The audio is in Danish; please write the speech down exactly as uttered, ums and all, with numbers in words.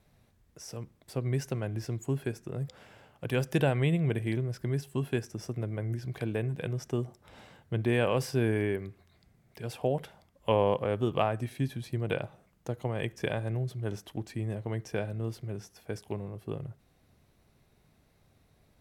så, så mister man ligesom fodfæstet, ikke? Og det er også det, der er meningen med det hele. Man skal miste fodfæstet, sådan at man ligesom kan lande et andet sted. Men det er også, øh, det er også hårdt, og, og jeg ved bare, at de fireogtyve timer der, der kommer jeg ikke til at have nogen som helst rutine. Jeg kommer ikke til at have noget som helst fast grund under fødderne.